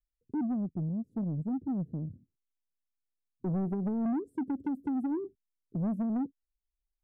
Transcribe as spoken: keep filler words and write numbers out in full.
ou directement sur Tarzan point F R. Vous avez aimé ce podcast Tarzan? Vous allez